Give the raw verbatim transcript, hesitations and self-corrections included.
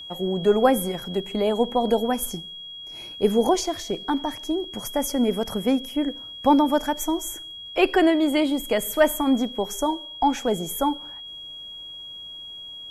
ou de loisirs depuis l'aéroport de Roissy et vous recherchez un parking pour stationner votre véhicule pendant votre absence? Économisez jusqu'à soixante-dix pour cent en choisissant